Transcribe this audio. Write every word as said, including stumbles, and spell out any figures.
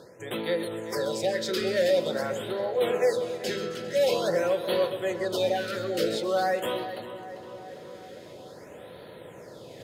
There's actually heaven, I sure would hate to go to hell for thinking that I was right.